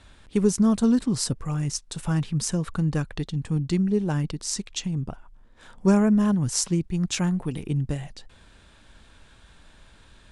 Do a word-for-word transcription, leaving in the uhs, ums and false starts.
He was not a little surprised to find himself conducted into a dimly lighted sick chamber, where a man was sleeping tranquilly in bed.